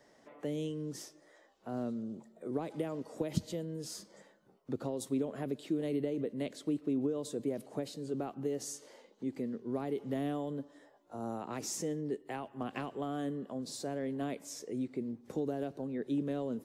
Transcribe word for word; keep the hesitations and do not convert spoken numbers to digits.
things, um, write down questions, because we don't have a Q and A today, but next week we will. So if you have questions about this, you can write it down. Uh, I send out my outline on Saturday nights. You can pull that up on your email and